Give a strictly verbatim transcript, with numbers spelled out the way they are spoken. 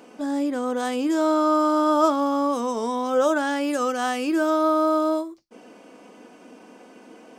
do do do do do do do.